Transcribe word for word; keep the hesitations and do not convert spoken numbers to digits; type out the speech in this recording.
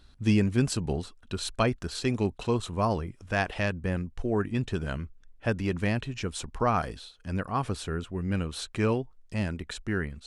The Invincibles, despite the single close volley that had been poured into them, had the advantage of surprise, and their officers were men of skill and experience.